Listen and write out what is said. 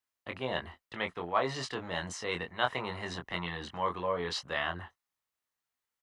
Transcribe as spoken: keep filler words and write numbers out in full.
Again, to make the wisest of men say that nothing in his opinion is more glorious than